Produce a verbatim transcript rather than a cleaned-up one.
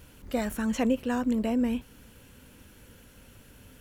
แกฟังฉันอีกรอบหนึ่งได้ไหม